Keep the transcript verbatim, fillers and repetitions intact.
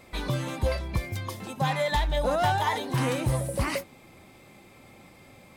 If I dey like me, what I carry me go.